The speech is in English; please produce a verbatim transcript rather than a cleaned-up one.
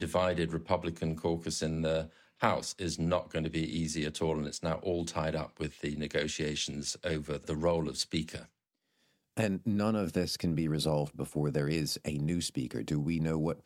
divided Republican caucus in the House is not going to be easy at all, and it's now all tied up with the negotiations over the role of Speaker. And none of this can be resolved before there is a new Speaker. Do we know what